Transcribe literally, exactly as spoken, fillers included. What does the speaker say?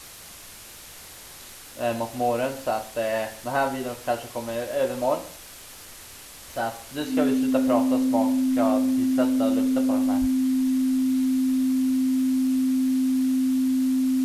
eh, mot morgon, så att eh, den här videon kanske kommer övermorgon. Så att nu ska vi sluta prata och smaka, tillsätta och lukta på den här.